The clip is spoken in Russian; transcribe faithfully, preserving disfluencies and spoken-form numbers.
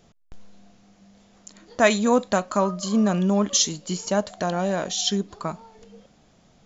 тойота калдина ноль шестьдесят вторая ошибка